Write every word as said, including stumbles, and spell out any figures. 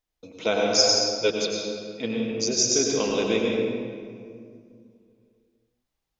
the plants that insisted on living